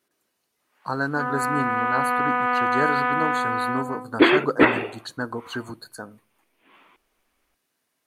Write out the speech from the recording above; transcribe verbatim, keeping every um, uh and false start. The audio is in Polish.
"Ale nagle zmienił nastrój i przedzierżgnął się znów w naszego energicznego przywódcę."